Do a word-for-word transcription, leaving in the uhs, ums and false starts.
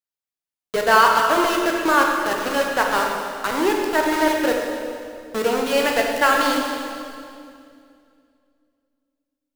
यदा अहमेतस्मात् टर्मिनल्तः अन्यत् टर्मिनल् प्रति सुरङ्गेन गच्छामि